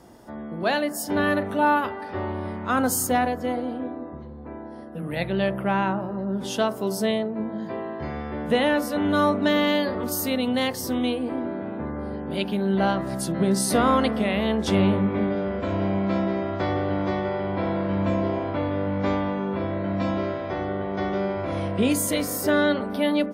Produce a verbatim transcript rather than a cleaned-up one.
Well, it's nine o'clock on a Saturday. The regular crowd shuffles in. There's an old man sitting next to me, making love to his Sonic and Jim. He says, son, can you